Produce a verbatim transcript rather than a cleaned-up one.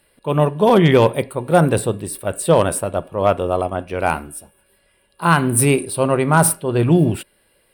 Con orgoglio e con grande soddisfazione è stato approvato dalla maggioranza. Anzi, sono rimasto deluso